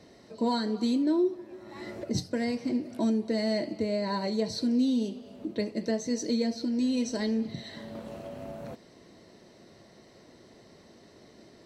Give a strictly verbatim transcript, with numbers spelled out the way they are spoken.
Coandino sprechen und der, der Yasuni, das ist, Yasuni ist ein